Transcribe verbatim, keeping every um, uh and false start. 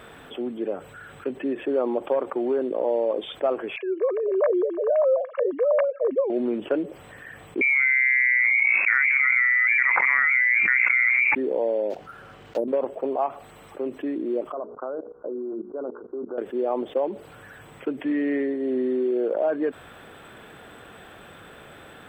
isugu jira runtii sida matoorka weyn oo isbitaalka muhiimsan oo oo dhowr kun ah runtii iyo qalab kale ay janka soo gaarsiiyay Amazon runtii aad iyo